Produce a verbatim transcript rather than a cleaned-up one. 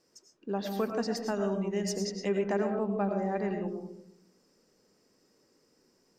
Las fuerzas estadounidenses evitaron bombardear el lugar.